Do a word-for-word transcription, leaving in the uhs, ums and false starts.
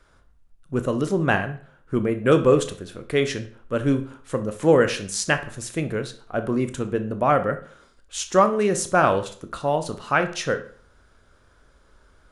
with a little man who made no boast of his vocation, but who, from the flourish and snap of his fingers, I believe to have been the barber, strongly espoused the cause of High Church.